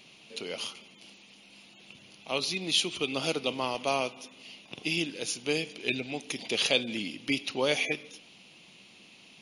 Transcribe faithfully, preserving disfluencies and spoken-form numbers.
يا أخي. عاوزين نشوف النهاردة مع بعض ايه الأسباب اللي ممكن تخلي بيت واحد